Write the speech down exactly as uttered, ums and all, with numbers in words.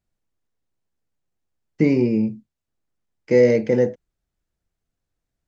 Sí, que, que le